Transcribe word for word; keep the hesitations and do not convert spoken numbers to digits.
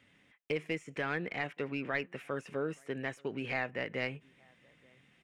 If it's done after we write the first verse, then that's what we have that day.